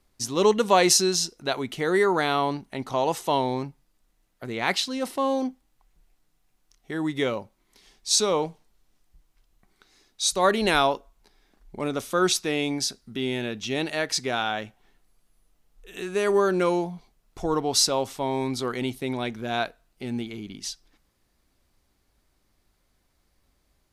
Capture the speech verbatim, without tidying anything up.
These little devices that we carry around and call a phone, are they actually a phone? Here we go. So, starting out, one of the first things, being a Gen X guy, there were no portable cell phones or anything like that in the eighties.